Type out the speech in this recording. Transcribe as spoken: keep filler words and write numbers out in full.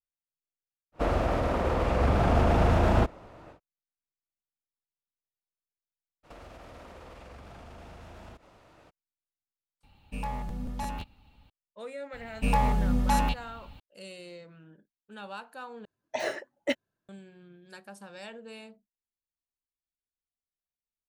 Hoy iba manejando una vaca, eh, una vaca, una, una casa verde.